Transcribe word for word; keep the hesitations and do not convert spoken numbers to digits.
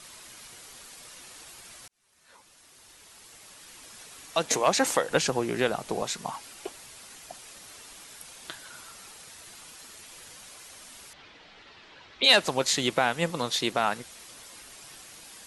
啊，主要是粉儿的时候有热量多是吗？面怎么吃一半？面不能吃一半啊！你